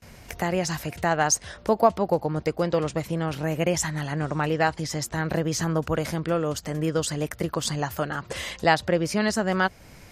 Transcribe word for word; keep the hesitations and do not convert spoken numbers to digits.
hectáreas afectadas. Poco a poco, como te cuento, los vecinos regresan a la normalidad y se están revisando, por ejemplo, los tendidos eléctricos en la zona. Las previsiones, además,